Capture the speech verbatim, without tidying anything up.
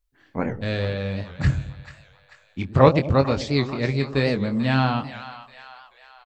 Ε, η πρώτη πρόταση έρχεται με μια